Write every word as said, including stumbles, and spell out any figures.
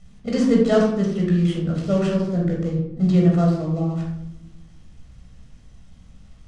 It is the just distribution of social sympathy and universal love.